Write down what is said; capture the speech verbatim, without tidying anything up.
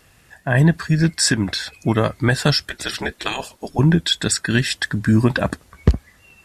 Eine Prise Zimt oder Messerspitze Schnittlauch rundet das Gericht gebührend ab.